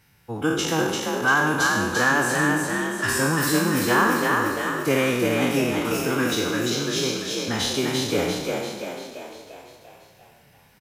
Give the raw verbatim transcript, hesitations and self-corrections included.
O dočkat vánoční prázdný a samozřejmě dárků, které je nadějí pro stromeček Ježíšek na štědrý den.